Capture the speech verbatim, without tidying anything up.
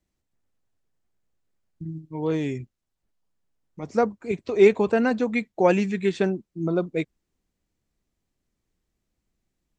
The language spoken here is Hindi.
वही, मतलब एक तो एक होता है ना जो कि क्वालिफिकेशन, मतलब एक,